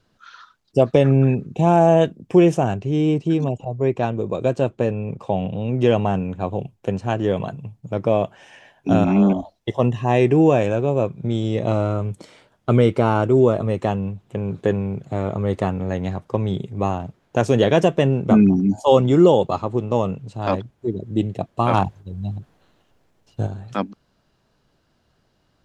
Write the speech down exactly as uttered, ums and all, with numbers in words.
จะเป็นถ้าผู้โดยสารที่ที่มาใช้บริการบ่อยๆก็จะเป็นของเยอรมันครับผมเป็นชาติเยอรมันแล้วก็เอ่ออืมมีคนไทยด้วยแล้วก็แบบมีเอ่ออเมริกาด้วยอเมริกันเป็นเป็นเอ่ออเมริกันอะไรเงี้ยครับก็มีบ้างแต่ส่วนใหญ่ก็จะเป็นแบอืบโซมนยุโรปอะครับคุณต้นใช่ครับคือแบบบินกลับบ้านครับอะไรเงี้ยครับใช่ครับ